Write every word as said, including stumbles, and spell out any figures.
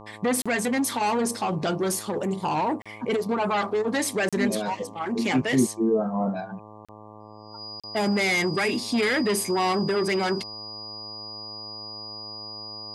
This residence hall is called Douglas Houghton Hall. It is one of our oldest residence yeah. halls on campus. And then right here, this long building on